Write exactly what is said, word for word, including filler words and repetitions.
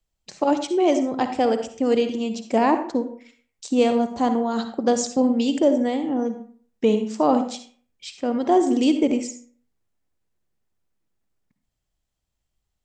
Forte mesmo. Aquela que tem orelhinha de gato, que ela tá no arco das formigas, né? Ela é bem forte. Acho que ela é uma das líderes.